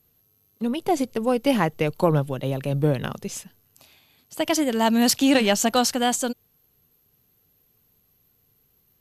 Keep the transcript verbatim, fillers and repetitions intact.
No mitä sitten voi tehdä, ettei ole kolmen vuoden jälkeen burnoutissa? Sitä käsitellään myös kirjassa, koska tässä on